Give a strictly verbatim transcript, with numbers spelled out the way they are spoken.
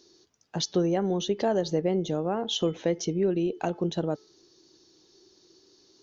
Estudià música des de ben jove, solfeig i violí al Conservatori de Barcelona.